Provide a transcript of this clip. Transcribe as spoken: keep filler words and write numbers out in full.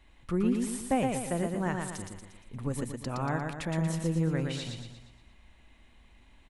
Brief space that it lasted. It was a dark transfiguration.